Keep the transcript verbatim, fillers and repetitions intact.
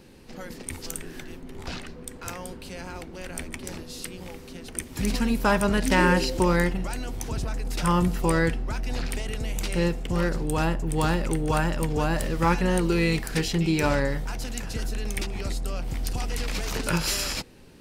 three twenty-five on the dashboard. Tom Ford. Hipport. What? What? What? What? Rockin' at Louis and Christian Dior.